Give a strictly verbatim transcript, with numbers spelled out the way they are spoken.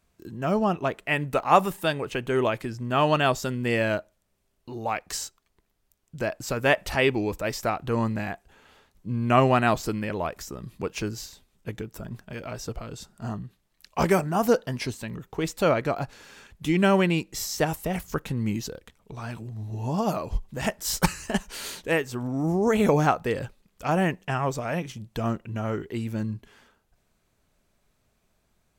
no one, like, and the other thing which I do like is no one else in there likes that. So that table, if they start doing that, no one else in there likes them, which is a good thing, I, I suppose. Um, I got another interesting request too. I got, a, do you know any South African music? Like, whoa, that's that's real out there. I don't. And I was like, I actually don't know even